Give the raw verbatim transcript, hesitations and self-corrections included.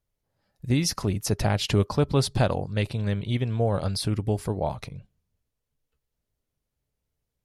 These cleats attach to a clipless pedal, making them even more unsuitable for walking.